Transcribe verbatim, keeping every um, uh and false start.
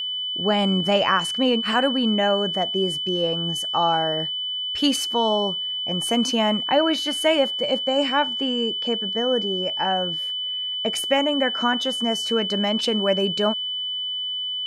when they ask me, how do we know that these beings are peaceful and sentient? I always just say if if they have the capability of expanding their consciousness to a dimension where they don't